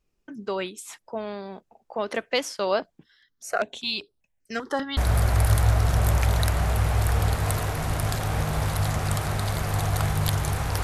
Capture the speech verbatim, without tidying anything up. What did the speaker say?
dois com, com outra pessoa, só que não terminou.